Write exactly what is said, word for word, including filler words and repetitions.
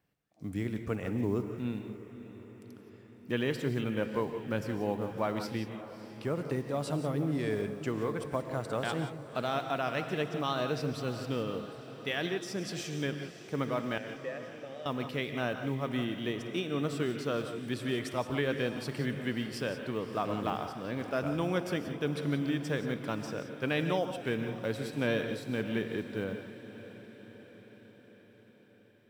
virker lidt på en anden måde. Mm. Jeg læste jo hele den der bog, Matthew Walker, Why We Sleep. Gjorde du det? Det er også ham, der var inde i uh, Joe Rogans podcast også, ja. Ikke? Og der, og der er rigtig, rigtig meget af det, som så sådan noget... Det er lidt sensationelt, kan man godt mærke. Det er amerikanere, at nu har vi læst en undersøgelse, og hvis vi ekstrapolerer den, så kan vi bevise, at du ved, bla bla bla og sådan noget. Ikke? Der er nogle af ting, dem skal man lige tage med et grænsalt. Den er enormt spændende, og jeg synes, den er sådan et... et, et